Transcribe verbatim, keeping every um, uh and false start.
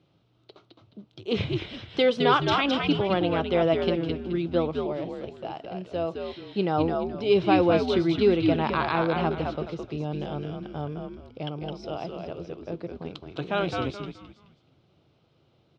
there's not tiny people running out there that can rebuild a forest like that. And so, you know, if I was to redo it again, I, I would have the focus be on um, um, animals. So I think that was a, a good point. That kind of makes sense.